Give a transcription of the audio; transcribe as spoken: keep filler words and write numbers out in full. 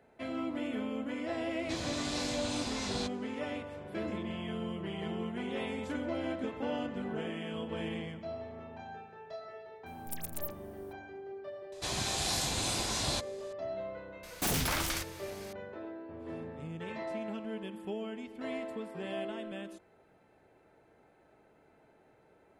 To work upon the railway. In eighteen forty-three, 'twas then I met